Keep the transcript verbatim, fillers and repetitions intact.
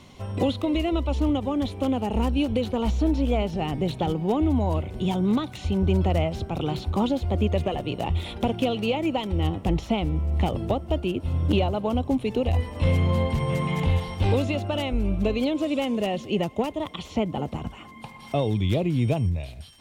Us convidem a passar una bona estona de ràdio des de la senzillesa, des del bon humor i el màxim d'interès per les coses petites de la vida, perquè al diari d'Anna pensem que al pot petit hi ha la bona confitura. Us hi esperem de dilluns a divendres i de quatre a set de la tarda. El diari d'Anna.